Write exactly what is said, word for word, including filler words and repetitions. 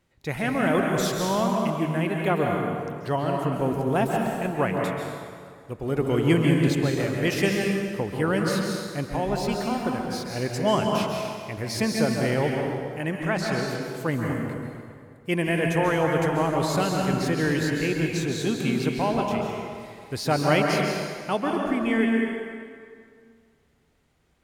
To hammer out a strong and united government, drawn from both left and right. The political union displayed ambition, coherence, and policy competence at its launch, and has since unveiled an impressive framework. In an editorial, the Toronto Sun considers David Suzuki's apology. The Sun writes, Alberta Premier